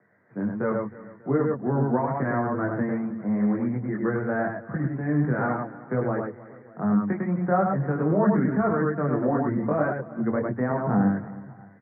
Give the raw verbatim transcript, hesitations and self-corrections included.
And so we're, we're rocking hours on that thing, and we need to get rid of that pretty soon because I don't feel like um, fixing stuff. And so the warranty we cover is under warranty, but we go back to downtime.